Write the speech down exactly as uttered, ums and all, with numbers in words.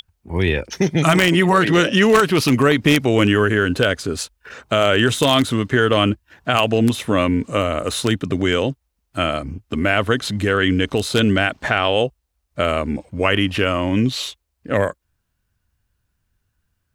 Oh yeah. I mean, you worked with you worked with some great people when you were here in Texas. Uh, your songs have appeared on albums from uh, Asleep at the Wheel, um, the Mavericks, Gary Nicholson, Matt Powell, um, Whitey Jones, or